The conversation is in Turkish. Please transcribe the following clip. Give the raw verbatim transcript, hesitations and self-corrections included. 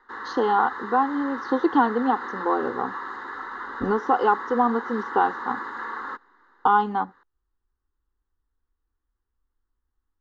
Şey ya, ben hani sosu kendim yaptım bu arada. Nasıl yaptığımı anlatayım istersen. Aynen.